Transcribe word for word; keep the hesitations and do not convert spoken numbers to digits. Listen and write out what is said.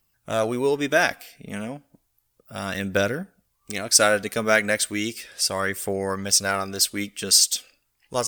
uh, we will be back, you know, uh, and better. You know, excited to come back next week. Sorry for missing out on this week. Just lots